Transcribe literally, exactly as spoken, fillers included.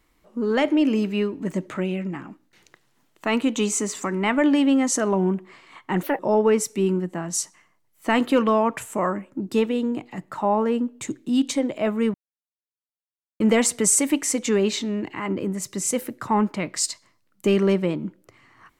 Let me leave you with a prayer now. Thank you, Jesus, for never leaving us alone and for always being with us. Thank you, Lord, for giving a calling to each and every one in their specific situation and in the specific context they live in.